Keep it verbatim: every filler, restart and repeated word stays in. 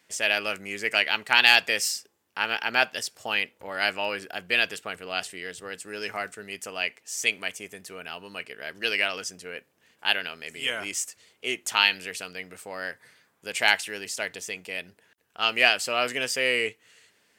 said I love music. Like I'm kind of at this. I'm I'm at this point, or I've always I've been at this point for the last few years, where it's really hard for me to like sink my teeth into an album. Like it, I really got to listen to it. I don't know, maybe yeah. at least eight times or something before the tracks really start to sink in. Um, yeah. So I was gonna say,